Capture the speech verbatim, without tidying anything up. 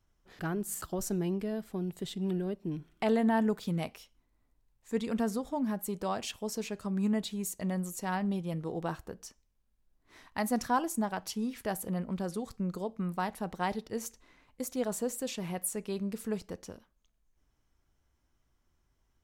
Ganz große Menge von verschiedenen Leuten. Elena Lukinek. Für die Untersuchung hat sie deutsch-russische Communities in den sozialen Medien beobachtet. Ein zentrales Narrativ, das in den untersuchten Gruppen weit verbreitet ist, ist die rassistische Hetze gegen Geflüchtete.